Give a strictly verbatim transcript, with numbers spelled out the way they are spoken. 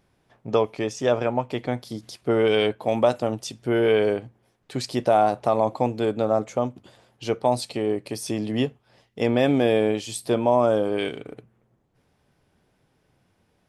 Donc, euh, s'il y a vraiment quelqu'un qui, qui peut euh, combattre un petit peu euh, tout ce qui est à, à l'encontre de Donald Trump, je pense que, que c'est lui. Et même, euh, justement, euh,